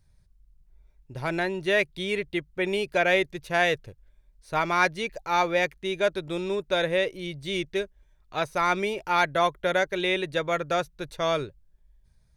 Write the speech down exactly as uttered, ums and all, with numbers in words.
धनञ्जय कीर टिप्पणी करैत छथि, सामाजिक आ व्यक्तिगत दुनू तरहे ई जीत असामी आ डॉक्टरक लेल जबरदस्त छल।